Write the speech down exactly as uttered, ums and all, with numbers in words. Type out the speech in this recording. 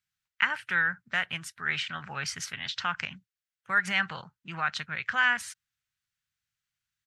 after that inspirational voice has finished talking. For example, you watch a great class,